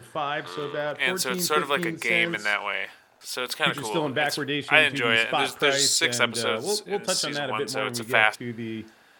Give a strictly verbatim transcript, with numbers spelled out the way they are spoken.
five, so about fourteen, and so it's sort of like a game cents. In that way. So it's kind of cool. Still in backwardation. I enjoy it. There's, there's six and, episodes. Uh, we'll, we'll touch on that a bit more so when we get fast... to the